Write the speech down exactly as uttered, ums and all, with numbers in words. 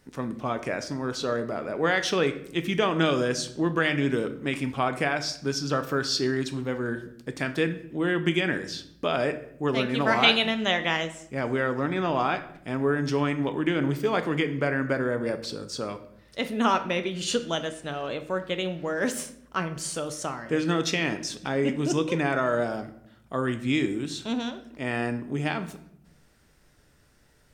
from the podcast, and we're sorry about that. We're actually, if you don't know this, we're brand new to making podcasts. This is our first series we've ever attempted. We're beginners, but we're Thank learning a lot. Thank you for hanging in there, guys. Yeah, we are learning a lot, and we're enjoying what we're doing. We feel like we're getting better and better every episode, so. If not, maybe you should let us know. If we're getting worse, I'm so sorry. There's no chance. I was looking at our uh, our reviews, mm-hmm. and we have